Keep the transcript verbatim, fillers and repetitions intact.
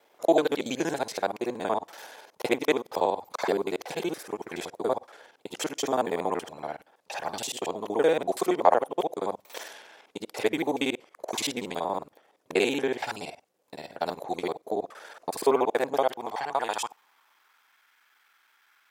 혹은 이근을 같이 가게 됐네요. 데뷔 때부터 가요계 텔레비스로 불리셨고요. 출중한 외모를 정말 자랑하시죠. 노래 목소리를 말할 것도 없고요. 이 데뷔곡이 구십이 년 내일을 향해 네, 라는 곡이었고 솔로 밴드 활동을 활발히 하셨고